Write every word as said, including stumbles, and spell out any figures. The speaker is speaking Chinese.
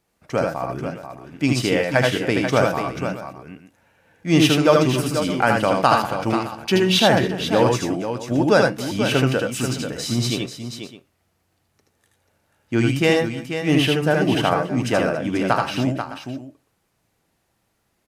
转法轮，并且开始背转法轮。运生要求自己按照大法中真善忍的要求，不断提升着自己的心性。有一天，运生在路上遇见了一位大叔。